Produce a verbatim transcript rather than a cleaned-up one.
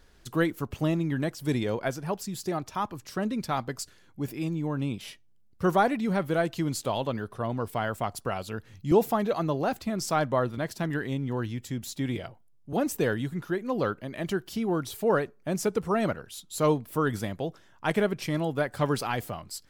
It's great for planning your next video as it helps you stay on top of trending topics within your niche. Provided you have vidIQ installed on your Chrome or Firefox browser, you'll find it on the left-hand sidebar the next time you're in your YouTube studio. Once there, you can create an alert and enter keywords for it and set the parameters. So, for example, I could have a channel that covers iPhones.